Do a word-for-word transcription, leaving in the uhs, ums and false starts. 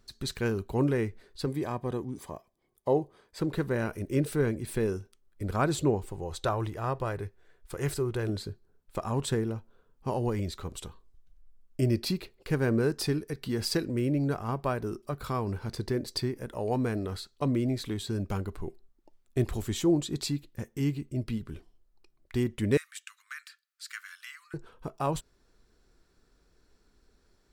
beskrevet grundlag, som vi arbejder ud fra, og som kan være en indføring i faget, en rettesnor for vores daglige arbejde, for efteruddannelse, for aftaler og overenskomster. En etik kan være med til at give os selv mening, når arbejdet og kravene har tendens til at overmande os, og meningsløsheden banker på. En professionsetik er ikke en bibel. Det er et dynamisk dokument, skal være levende og afspillet